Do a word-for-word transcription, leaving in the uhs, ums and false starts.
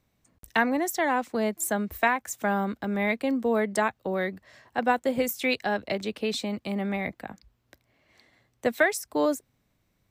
I'm going to start off with some facts from American Board dot org about the history of education in America. The first schools